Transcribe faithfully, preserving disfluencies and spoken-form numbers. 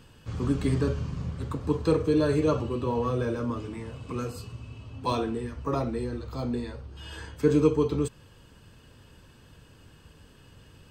क्योंकि किसी का एक पुत्र पहला ही रब को दुआवां लै लै मंगने आ, प्लस पालने आ, पढ़ाने आ, लिखाने आ, फिर जो पुत्र